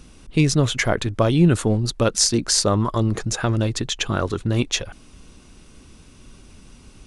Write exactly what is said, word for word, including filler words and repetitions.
He is not attracted by uniforms, but seeks some uncontaminated child of nature.